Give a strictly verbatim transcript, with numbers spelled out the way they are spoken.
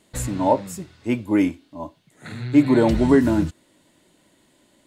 Sinopse, Rei Gray. Ó. Rei Gray é um governante